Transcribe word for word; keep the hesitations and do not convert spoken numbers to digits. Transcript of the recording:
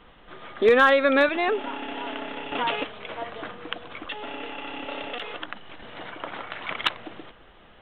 You're not even moving him?